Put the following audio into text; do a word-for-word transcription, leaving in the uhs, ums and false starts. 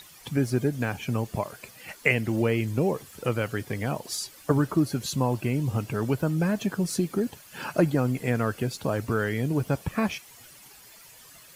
visited national park, and way north of everything else. A reclusive small game hunter with a magical secret, a young anarchist librarian with a passion